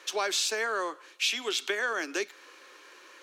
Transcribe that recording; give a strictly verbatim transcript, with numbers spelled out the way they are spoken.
His wife Sarah, she was barren. They